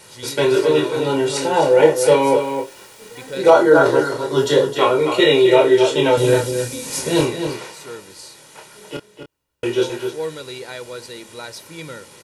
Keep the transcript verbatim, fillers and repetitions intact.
Spins it and on your style, right? So you got your like, legit, not even kidding, you got your just, you know, your spin. Service. You just, you just. Formerly, I was a blasphemer.